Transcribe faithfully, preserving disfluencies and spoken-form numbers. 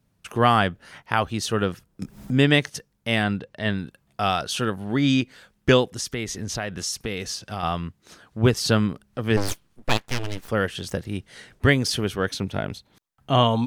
describe how he sort of mimicked and and uh, sort of rebuilt the space inside the space um, with some of his flourishes that he brings to his work sometimes. Um,